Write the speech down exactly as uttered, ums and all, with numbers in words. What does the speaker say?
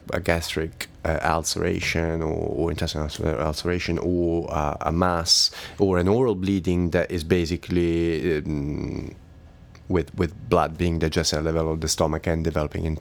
a gastric uh, ulceration or, or intestinal ulceration or uh, a mass or an oral bleeding that is basically um, with with blood being digested at the level of the stomach and developing in